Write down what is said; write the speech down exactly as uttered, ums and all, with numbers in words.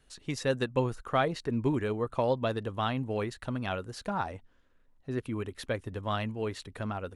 He said that both Christ and Buddha were called by the divine voice coming out of the sky, as if you would expect the divine voice to come out of the